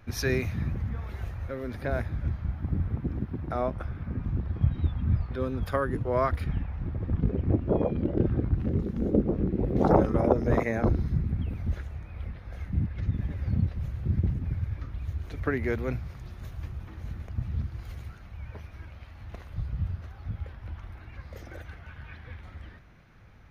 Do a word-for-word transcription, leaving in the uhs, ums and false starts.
You see, everyone's kind of out doing the target walk and all the mayhem. It's a pretty good one.